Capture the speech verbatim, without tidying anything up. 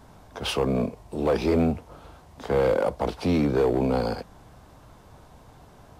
que són la gent que a partir d'una